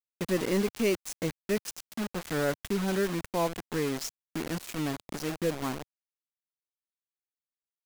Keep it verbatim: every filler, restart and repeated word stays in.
If it indicates a fixed temperature of two hundred twelve degrees, the instrument is a good one.